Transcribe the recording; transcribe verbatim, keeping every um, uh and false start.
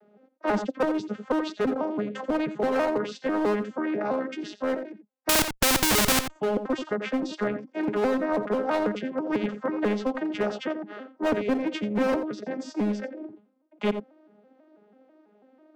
Astra is the first and only twenty-four hour steroid-free allergy spray. Full prescription strength indoor and outdoor allergy relief from nasal congestion, runny and itchy nose and sneezing.